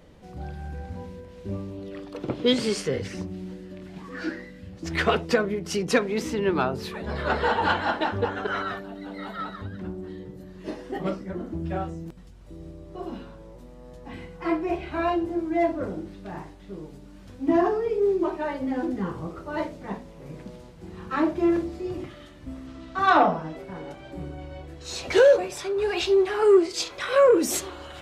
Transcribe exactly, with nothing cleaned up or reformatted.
Whose is this? It's called W T W Cinemas. Oh, and behind the reverence back too. Knowing what I know now, quite frankly, I don't see how I cannot think. Grace, I knew it. He knows. She knows.